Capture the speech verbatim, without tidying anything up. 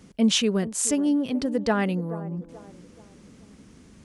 and she went singing into the dining room.